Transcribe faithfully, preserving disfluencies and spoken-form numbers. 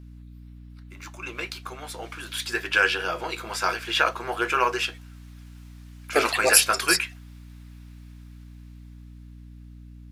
Et du coup, les mecs, ils commencent, en plus de tout ce qu'ils avaient déjà à gérer avant, ils commencent à réfléchir à comment réduire leurs déchets. Tu vois, genre quand ils achètent un truc,